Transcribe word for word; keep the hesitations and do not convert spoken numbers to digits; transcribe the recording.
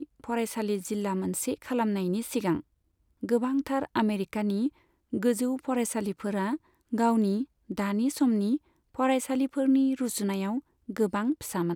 फरायसालि जिल्ला मोनसे खालामनायनि सिगां, गोबांथार आमेरिकानि गोजौ फरायसालिफोरा गावनि दानि समनि फरायसालिफोरनि रुजुनायाव गोबां फिसामोन।